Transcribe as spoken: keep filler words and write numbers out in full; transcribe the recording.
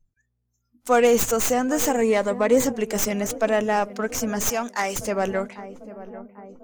Por esto se han desarrollado varias aplicaciones para la aproximación a este valor.